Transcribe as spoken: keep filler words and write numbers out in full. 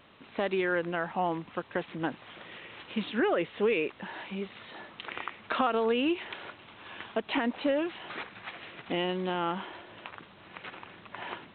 Setier in their home for Christmas. He's really sweet. He's cuddly, attentive, and uh,